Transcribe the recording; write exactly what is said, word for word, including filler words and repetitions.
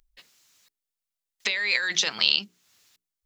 very urgently.